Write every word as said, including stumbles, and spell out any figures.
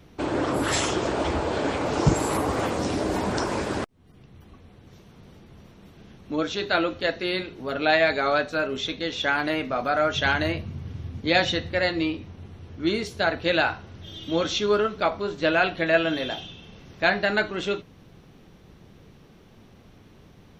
मोर्शी तालुक्यातील वर्ला या गावाचा ऋषिकेश शहाणे, बाबाराव शहाणे या शेतकऱ्यांनी वीस तारखेला मोर्शीवरून कापूस जलाल खेड्याला नेला, कारण त्यांना कृषी